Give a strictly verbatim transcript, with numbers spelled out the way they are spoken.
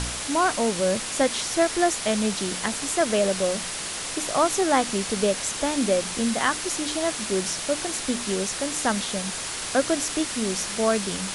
Moreover, such surplus energy as is available is also likely to be expended in the acquisition of goods for conspicuous consumption or conspicuous hoarding.